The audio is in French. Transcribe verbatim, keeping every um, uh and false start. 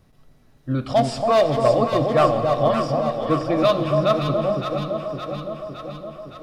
Le transport par autocar en France représente dix-neuf pour cent.